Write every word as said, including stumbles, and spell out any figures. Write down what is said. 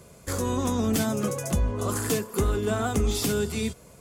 خونم آخه گلم شدی